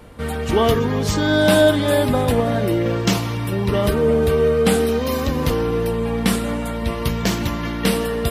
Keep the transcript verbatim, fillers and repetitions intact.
Suaru serie mawaya muraro